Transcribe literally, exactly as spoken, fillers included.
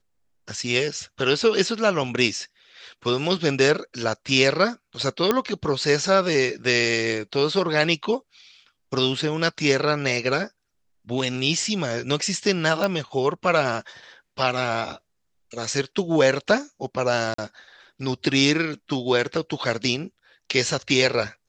Así es, pero eso, eso es la lombriz. Podemos vender la tierra, o sea, todo lo que procesa de, de todo es orgánico, produce una tierra negra buenísima. No existe nada mejor para, para, para hacer tu huerta o para nutrir tu huerta o tu jardín que esa tierra.